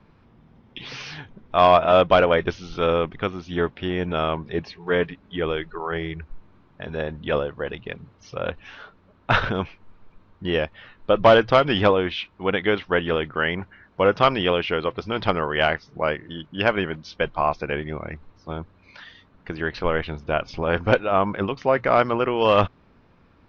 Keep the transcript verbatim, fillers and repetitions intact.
Uh, uh, by the way, this is uh because it's European. Um, it's red, yellow, green, and then yellow, red again. So, um, yeah. But by the time the yellow, sh when it goes red, yellow, green, by the time the yellow shows up, there's no time to react. Like you, you haven't even sped past it anyway. So, because your acceleration is that slow. But um, it looks like I'm a little uh